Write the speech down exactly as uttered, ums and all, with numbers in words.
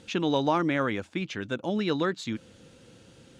Alarm area feature that only alerts you